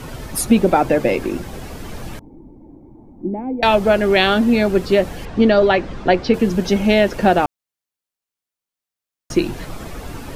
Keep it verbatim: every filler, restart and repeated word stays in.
speak about their baby. Now y'all run around here with your, you know, like like chickens with your heads cut off. Teeth.